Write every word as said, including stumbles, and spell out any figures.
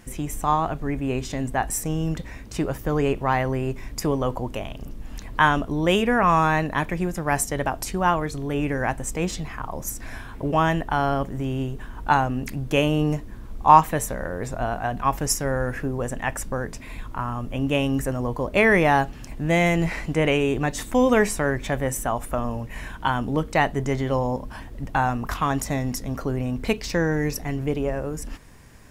He saw abbreviations that seemed to affiliate Riley to a local gang. Um, later on, after he was arrested, about two hours later at the station house, one of the um, gang officers, uh, an officer who was an expert um, in gangs in the local area, then did a much fuller search of his cell phone, um, looked at the digital um, content, including pictures and videos.